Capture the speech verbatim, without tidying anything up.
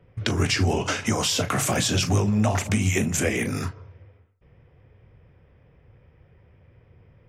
The ritual, your sacrifices will not be in vain.